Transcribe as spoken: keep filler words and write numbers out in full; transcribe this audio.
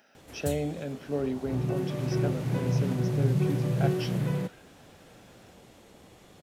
Shane and Florey went on to discover penicillin's therapeutic action.